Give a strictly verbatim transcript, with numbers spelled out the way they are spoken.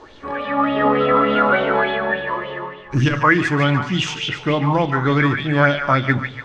Я боюсь, Иван Ильич, что много говорит мне о